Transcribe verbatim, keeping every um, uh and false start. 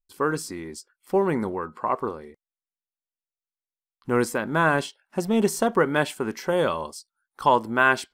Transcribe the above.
vertices, forming the word properly. Notice that Mesh has made a separate mesh for the trails, called Mesh